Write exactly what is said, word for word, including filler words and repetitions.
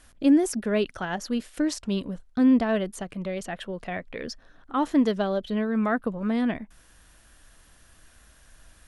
In this great class, we first meet with undoubted secondary sexual characters, often developed in a remarkable manner.